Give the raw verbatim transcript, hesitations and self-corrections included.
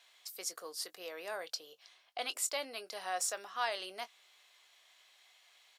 physical superiority, and extending to her some highly ne-